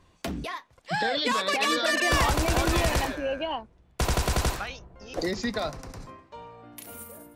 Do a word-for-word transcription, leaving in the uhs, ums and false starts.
AC का